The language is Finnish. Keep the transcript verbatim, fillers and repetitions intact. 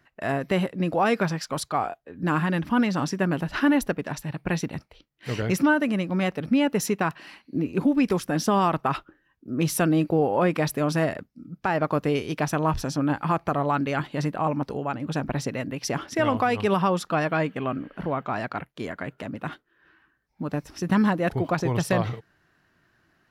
te, niin kuin aikaiseksi, koska nämä hänen faninsa on sitä mieltä, että hänestä pitäisi tehdä presidentti. Okay. Niin sitten mä jotenkin niin kuin miettinyt, että mieti sitä niin huvitusten saarta, missä niin kuin oikeasti on se päiväkoti-ikäisen lapsen semmoinen Hattaralandia ja sitten Alma Tuuva niin kuin sen presidentiksi. Ja siellä no, on kaikilla no. hauskaa ja kaikilla on ruokaa ja karkkia ja kaikkea mitä. Mutta sitä mä en tiedä, kuka Kuulostaa sitten sen...